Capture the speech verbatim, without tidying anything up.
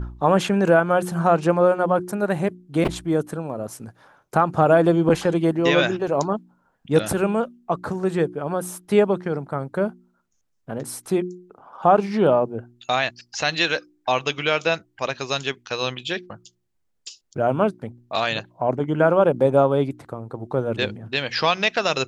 Ama şimdi Real Madrid'in harcamalarına baktığında da hep genç bir yatırım var aslında. Tam parayla bir başarı geliyor Değil mi? olabilir ama Değil mi? yatırımı akıllıca yapıyor. Ama City'ye bakıyorum kanka. Yani City harcıyor abi. Aynen. Sence Re- Arda Güler'den para kazanacak, kazanabilecek mi? Real Madrid mi? Aynen. Arda Güler var ya bedavaya gitti kanka, bu kadar diyeyim ya. Değil, değil mi? Şu an ne kadar da